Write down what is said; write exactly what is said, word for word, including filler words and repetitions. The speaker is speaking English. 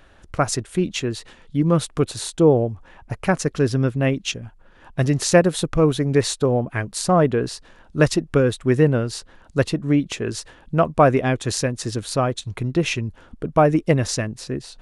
placid features, you must but a storm, a cataclysm of nature, and instead of supposing this storm outside us, let it burst within us, let it reach us, not by the outer senses of sight and condition, but by the inner senses.